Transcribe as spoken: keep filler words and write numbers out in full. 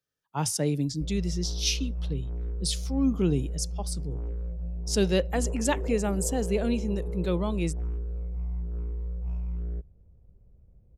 our savings and do this as cheaply, as frugally as possible. So that, as exactly as Alan says, the only thing that can go wrong is